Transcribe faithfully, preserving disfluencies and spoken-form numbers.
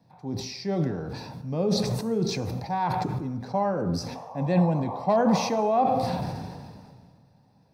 with sugar. Most fruits are packed in carbs. And then when the carbs show up,